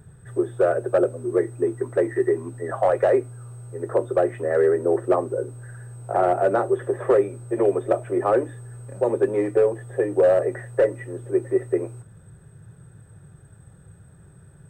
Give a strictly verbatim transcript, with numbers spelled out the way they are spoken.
was uh, a development we recently completed in, in Highgate, in the conservation area in North London. Uh, and that was for three enormous luxury homes. Yeah. One was a new build, two were extensions to existing